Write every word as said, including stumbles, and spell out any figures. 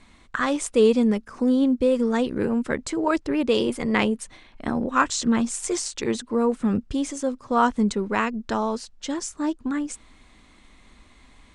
I stayed in the clean, big light room for two or three days and nights and watched my sisters grow from pieces of cloth into rag dolls just like my